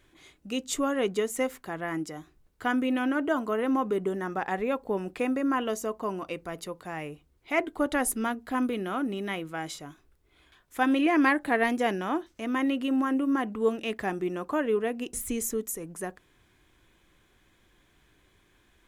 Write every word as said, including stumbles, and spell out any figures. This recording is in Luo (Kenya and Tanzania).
gi chuore Joseph Karanja. Kambino nodongore mobedo namba ariyo kuom kembe maloso kong'o e pacho kae. Headquarters mag kambino ni Naivasha. Familia mar Karanja no ema nigi mwandu maduong' e kambino koriwre gi Sea Suits Exact.